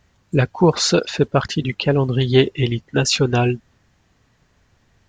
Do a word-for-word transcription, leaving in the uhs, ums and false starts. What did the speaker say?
La course fait partie du calendrier élite national.